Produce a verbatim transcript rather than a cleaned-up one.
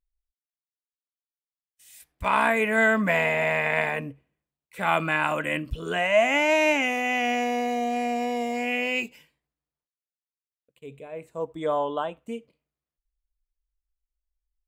Spider-Man, come out and play. Okay, guys, hope you all liked it.